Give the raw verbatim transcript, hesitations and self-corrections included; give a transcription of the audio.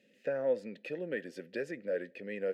thousand kilometres of designated Camino